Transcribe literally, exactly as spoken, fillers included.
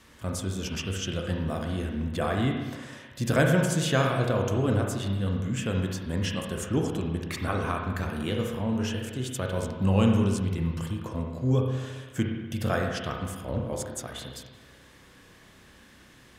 französischen Schriftstellerin Marie Ndiaye. Die dreiundfünfzig Jahre alte Autorin hat sich in ihren Büchern mit Menschen auf der Flucht und mit knallharten Karrierefrauen beschäftigt. zweitausendneun wurde sie mit dem Prix Goncourt für die drei starken Frauen ausgezeichnet.